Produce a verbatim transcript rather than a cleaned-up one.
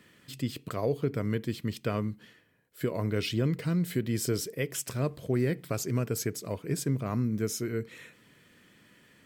die ich brauche, damit ich mich dafür engagieren kann, für dieses Extra-Projekt, was immer das jetzt auch ist, im Rahmen des